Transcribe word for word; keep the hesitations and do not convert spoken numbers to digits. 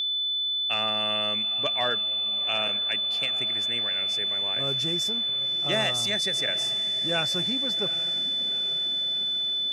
Um, but our, um, I can't think of his name right now to save my life. Uh, Jason? Yes, uh, yes, yes, yes. Yeah, so he was the